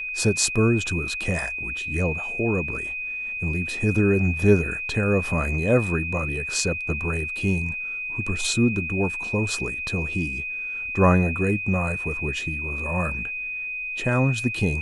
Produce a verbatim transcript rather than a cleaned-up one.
set spurs to his cat, which yelled horribly, and leaped hither and thither, terrifying everybody except the brave king, who pursued the dwarf closely till he, drawing a great knife with which he was armed, challenged the king